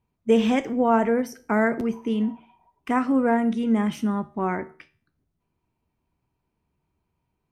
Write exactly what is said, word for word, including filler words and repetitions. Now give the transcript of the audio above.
The headwaters are within Kahurangi National Park.